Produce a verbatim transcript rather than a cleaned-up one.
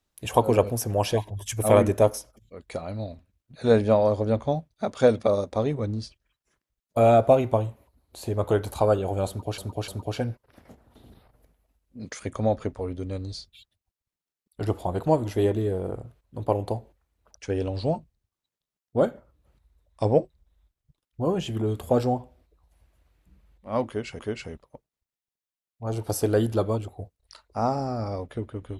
Et je crois qu'au Euh, Japon, c'est moins cher, donc tu peux ah faire la oui, détaxe. euh, carrément. Elle, elle vient, elle revient quand? Après, elle part à Paris ou à Nice? Euh, à Paris, Paris. C'est ma collègue de travail, elle revient la semaine prochaine, semaine prochaine, semaine prochaine. Tu ferais comment après pour lui donner à Nice? Je le prends avec moi vu que je vais y aller euh, dans pas longtemps. Tu vas y aller en juin? Ouais, Ah bon? ouais, ouais, j'y vais le trois juin. Ah ok, je savais, ok, je savais pas. Ouais, je vais passer l'Aïd là-bas du coup. Ah, ok, ok, ok,